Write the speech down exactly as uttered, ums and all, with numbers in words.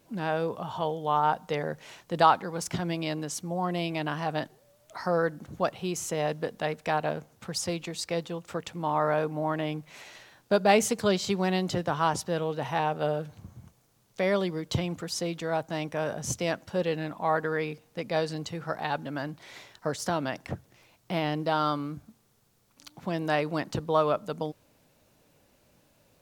know a whole lot. There, the doctor was coming in this morning, and I haven't heard what he said, but they've got a procedure scheduled for tomorrow morning. But basically, she went into the hospital to have a fairly routine procedure, I think, a, a stent put in an artery that goes into her abdomen, her stomach. And um, when they went to blow up the balloon,